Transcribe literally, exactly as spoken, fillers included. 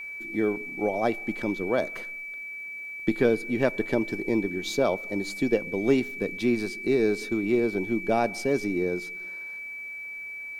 your life becomes a wreck. Because you have to come to the end of yourself, and it's through that belief that Jesus is who he is and who God says he is